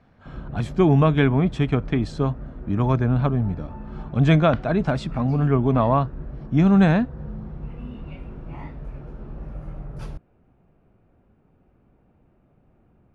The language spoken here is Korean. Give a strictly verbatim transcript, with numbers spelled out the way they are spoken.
아직도 음악 앨범이 제 곁에 있어 위로가 되는 하루입니다. 언젠가 딸이 다시 방문을 열고 나와 이현우네?